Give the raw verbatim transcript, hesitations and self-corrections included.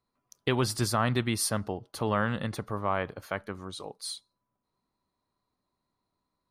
It was designed to be simple to learn and to provide effective results.